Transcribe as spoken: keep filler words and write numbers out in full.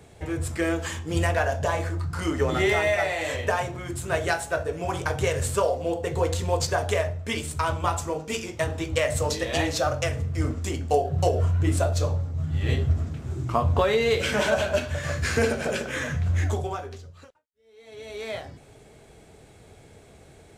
つくん見ながら大福食うような感覚大仏なやつだって盛り上げるそう持ってこい気持ちだけピースアンマツロン ピーイーエヌティーエス そしてイニシャル エフユーティーオーオー ピザチョかっこいいここまででしょ